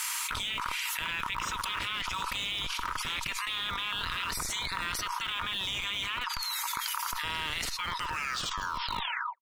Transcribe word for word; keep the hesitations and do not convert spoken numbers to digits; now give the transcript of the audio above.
ये fix super है जो कि कितने एम एल अस्सी सत्तर एम एल ली गई है इस पंप में।